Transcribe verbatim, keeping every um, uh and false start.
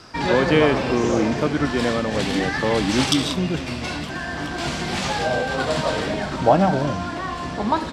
어제 그 인터뷰를 진행하는 과정에서 일기 신고 뭐 하냐고. 엄마한테